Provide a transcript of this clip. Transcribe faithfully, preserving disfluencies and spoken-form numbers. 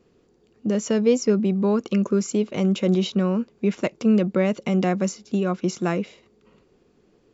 the service will be both inclusive and traditional reflecting the breadth and diversity of his life